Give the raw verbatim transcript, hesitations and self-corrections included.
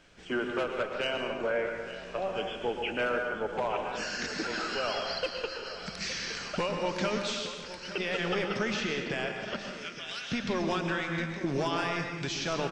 Do as best I can in a way uh, that's both generic and robotic as well. Well, well, Coach, yeah, and we appreciate that. People are wondering why the shuttle